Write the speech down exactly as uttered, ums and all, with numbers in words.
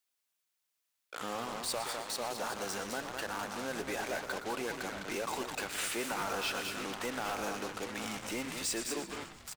اه صح صح، ده احنا زمان كان عندنا اللي بيحلق كابوريا كان بياخد كفين على شلوتين على لوكميتين في صدره.